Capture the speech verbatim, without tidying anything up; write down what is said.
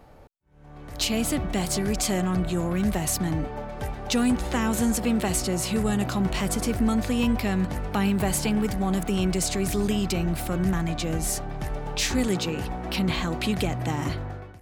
Chase a better return on your investment. Join thousands of investors who earn a competitive monthly income by investing with one of the industry's leading fund managers. Trilogy can help you get there.